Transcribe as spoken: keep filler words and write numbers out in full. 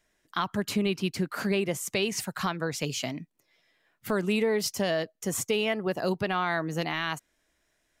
opportunity to create a space for conversation, for leaders to, to stand with open arms and ask,